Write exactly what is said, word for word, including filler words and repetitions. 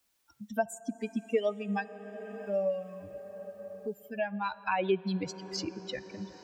dvacetipětikilovýma uh, kuframa a jedním ještě příručákem.